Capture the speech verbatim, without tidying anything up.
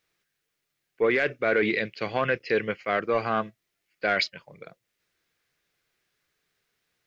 باید برای امتحان ترم فردا هم درس میخوندم.